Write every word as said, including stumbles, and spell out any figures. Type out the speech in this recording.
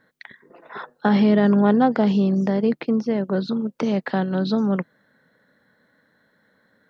Aheranwa n'agahinda ariko inzego z'umutekano zo mu Rwanda